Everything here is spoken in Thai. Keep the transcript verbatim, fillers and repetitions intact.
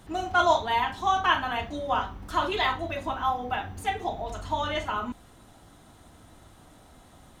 มึงตลกแล้วท่อตันอะไรกูอ่ะคราวที่แล้วกูเป็นคนเอาแบบเส้นผมออกจากท่อด้วยซ้ำ